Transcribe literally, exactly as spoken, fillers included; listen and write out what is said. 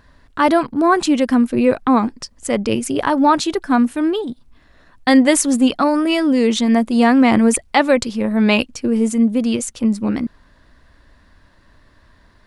"I don't want you to come for your aunt," said Daisy. "I want you to come for me." And this was the only allusion that the young man was ever to hear her make to his invidious kinswoman.